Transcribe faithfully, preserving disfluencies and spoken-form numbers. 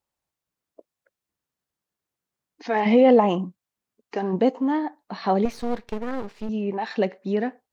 فهي العين. كان بيتنا حواليه سور كده وفي نخلة كبيرة.